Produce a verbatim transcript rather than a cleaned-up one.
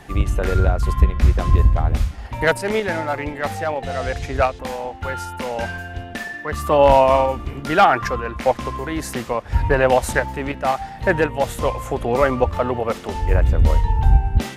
di vista della sostenibilità ambientale. Grazie mille, noi la ringraziamo per averci dato questo, questo bilancio del porto turistico, delle vostre attività e del vostro futuro. In bocca al lupo per tutti. Grazie a voi.